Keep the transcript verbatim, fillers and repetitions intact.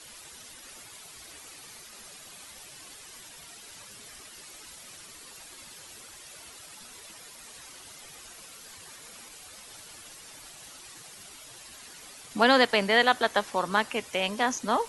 Bueno, depende de la plataforma que tengas, ¿no?